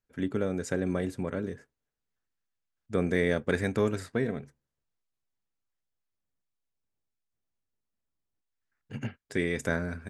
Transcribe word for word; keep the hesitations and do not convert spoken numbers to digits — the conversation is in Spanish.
película donde sale Miles Morales, donde aparecen todos los Spider-Man. Sí, está,